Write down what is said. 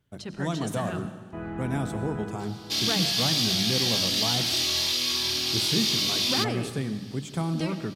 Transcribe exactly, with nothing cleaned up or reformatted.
to purchase my daughter. a home. Right now it's a horrible time. Right. She's right in the middle of a life decision. Like, right. am I going to stay in Wichita and work or